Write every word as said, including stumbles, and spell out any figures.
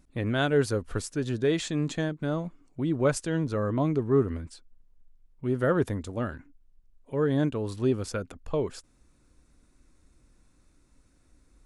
In matters of prestidigitation, Champnell, we Westerns are among the rudiments. We've everything to learn. Orientals leave us at the post.